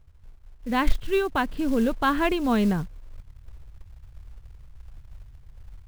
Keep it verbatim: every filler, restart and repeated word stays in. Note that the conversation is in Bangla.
রাষ্ট্রীয় পাখি হল পাহাড়ি ময়না।